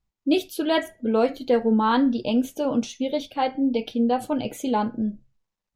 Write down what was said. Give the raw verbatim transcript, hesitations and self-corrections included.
Nicht zuletzt beleuchtet der Roman die Ängste und Schwierigkeiten der Kinder von Exilanten.